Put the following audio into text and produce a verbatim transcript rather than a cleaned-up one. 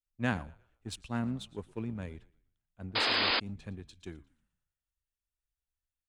Now, his plans were fully made, and this is what he intended to do.